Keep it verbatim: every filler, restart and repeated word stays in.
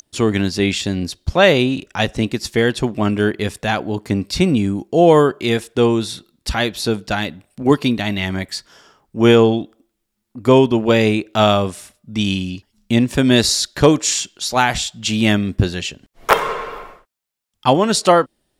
organizations play, I think it's fair to wonder if that will continue or if those types of di- working dynamics will go the way of the infamous coach slash G M position. I want to start